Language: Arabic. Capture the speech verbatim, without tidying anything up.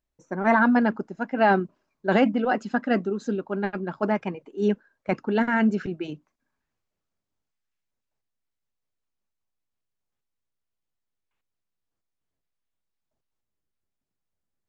الثانويه العامه انا كنت فاكره لغايه دلوقتي، فاكره الدروس اللي كنا بناخدها كانت ايه. كانت كلها عندي في البيت.